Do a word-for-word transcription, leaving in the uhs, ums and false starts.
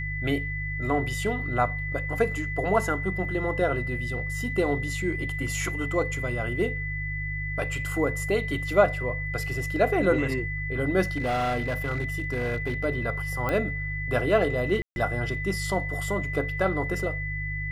Mais l'ambition, la... en fait, pour moi, c'est un peu complémentaire les deux visions. Si tu es ambitieux et que tu es sûr de toi que tu vas y arriver, bah, tu te fous at stake et tu y vas, tu vois. Parce que c'est ce qu'il a fait, Elon et... Musk. Elon Musk, il a, il a fait un exit euh, PayPal, il a pris cent M. Derrière, il est allé, il a réinjecté cent pour cent du capital dans Tesla.